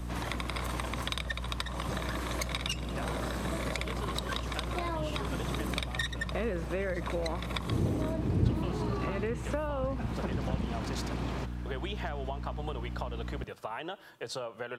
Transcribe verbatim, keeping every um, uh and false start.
It is very cool. It is so. Okay, we have one component we call it the Cupid Definer. It's a very